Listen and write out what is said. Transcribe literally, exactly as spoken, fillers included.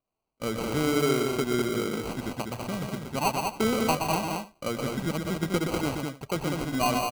Euh, je...